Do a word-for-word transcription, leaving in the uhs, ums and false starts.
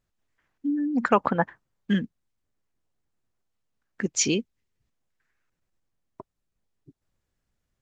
음, 그렇구나. 음, 그치.